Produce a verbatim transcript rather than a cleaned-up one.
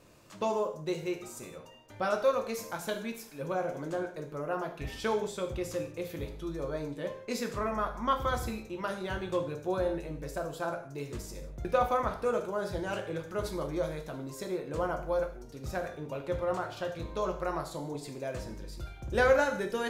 todo desde cero. Para todo lo que es hacer beats les voy a recomendar el programa que yo uso, que es el F L Studio veinte. Es el programa más fácil y más dinámico que pueden empezar a usar desde cero. De todas formas, todo lo que voy a enseñar en los próximos videos de esta miniserie lo van a poder utilizar en cualquier programa, ya que todos los programas son muy similares entre sí. La verdad de todo